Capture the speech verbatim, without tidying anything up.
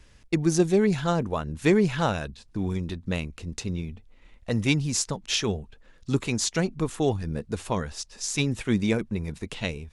"It was a very hard one, very hard," the wounded man continued, and then he stopped short, looking straight before him at the forest seen through the opening of the cave.